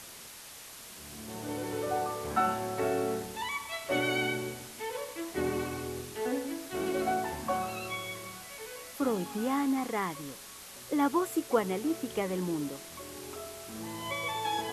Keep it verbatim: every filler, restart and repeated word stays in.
Freudiana Radio, la voz psicoanalítica del mundo.